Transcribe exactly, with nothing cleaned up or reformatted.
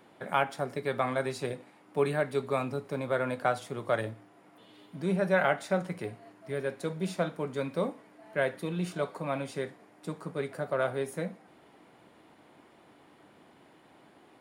আট সাল থেকে বাংলাদেশে পরিহারযোগ্য অন্ধত্ব নিবারণে কাজ শুরু করে। দুই হাজার আট সাল থেকে দুই হাজার চব্বিশ সাল পর্যন্ত প্রায় চল্লিশ লক্ষ মানুষের চক্ষু পরীক্ষা করা হয়েছে।